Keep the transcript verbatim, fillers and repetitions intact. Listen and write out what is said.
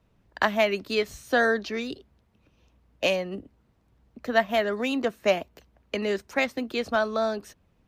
I had to get surgery, and because I had a ring defect, and it was pressing against my lungs.